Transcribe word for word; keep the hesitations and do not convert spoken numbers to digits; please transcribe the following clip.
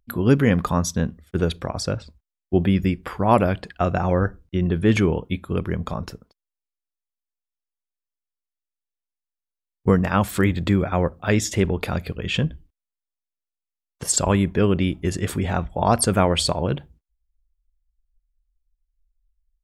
equilibrium constant for this process will be the product of our individual equilibrium constants. We're now free to do our ice table calculation. The solubility is if we have lots of our solid,